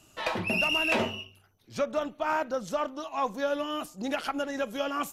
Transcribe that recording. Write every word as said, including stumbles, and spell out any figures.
dama ne je donne pas des ordres aux violences ñi nga xam ne dañuy def violence